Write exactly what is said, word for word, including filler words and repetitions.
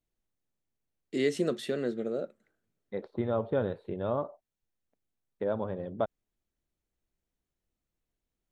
Y es sin opciones, ¿verdad? Es sin opciones, si no, quedamos en empate.